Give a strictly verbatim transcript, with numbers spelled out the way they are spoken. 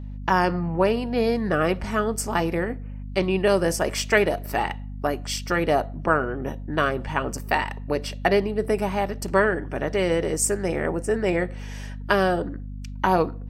I'm weighing in nine pounds lighter, and you know that's like straight up fat, like straight up burned nine pounds of fat, which I didn't even think I had it to burn, but I did. It's in there. What's in there? Um, I,